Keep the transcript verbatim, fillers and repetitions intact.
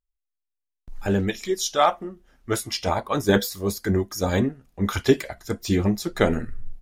Alle Mitgliedstaaten müssen stark und selbstbewusst genug sein, um Kritik akzeptieren zu können.